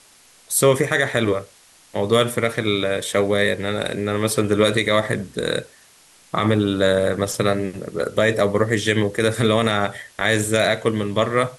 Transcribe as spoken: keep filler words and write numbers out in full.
بس هو في حاجة حلوة، موضوع الفراخ الشواية، ان انا ان انا مثلا دلوقتي كواحد آه، عامل آه، مثلا دايت او بروح الجيم وكده فلو انا عايز اكل من بره